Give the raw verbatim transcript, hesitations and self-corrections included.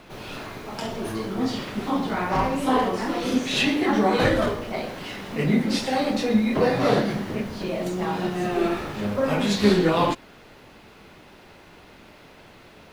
I'll drive all the way. She can drive. Okay. And you can stay until you get there. Yes, no, no. I'm just doing the opposite.